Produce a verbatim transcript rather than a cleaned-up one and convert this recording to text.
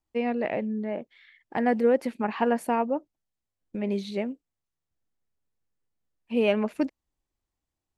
لان انا دلوقتي في مرحلة صعبة من الجيم. هي المفروض